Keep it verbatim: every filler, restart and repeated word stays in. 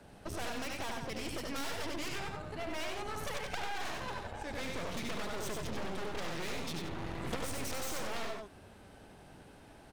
Sabe como é que tá? Feliz demais, amigo? Tremendo, não sei. Você vê então aqui que a Microsoft montou pra gente, foi sensacional.